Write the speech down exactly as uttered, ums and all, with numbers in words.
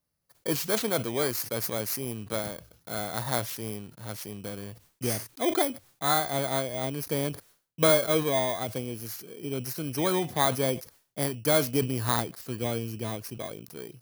It's definitely not the worst. That's what I've seen, but uh, I have seen I have seen better. Yeah. Okay. I, I I I understand, but overall, I think it's just you know just an enjoyable project, and it does give me hype for Guardians of the Galaxy Volume Three.